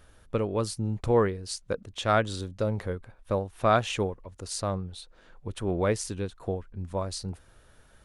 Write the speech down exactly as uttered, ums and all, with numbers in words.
but it was notorious that the charges of Dunkirk fell far short of the sums which were wasted at court in Weissenfels.